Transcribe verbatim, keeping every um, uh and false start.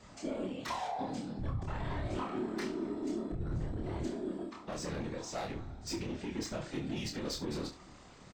Fazer aniversário significa estar feliz pelas coisas